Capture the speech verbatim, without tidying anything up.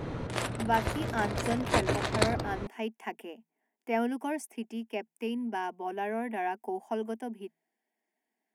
বাকী আঠজন খেলপথাৰৰ আন ঠাইত থাকে। তেওঁলোকৰ স্থিতি কেপ্টেইন বা বলাৰৰ দ্বাৰা কৌশলগত ভিত্তিত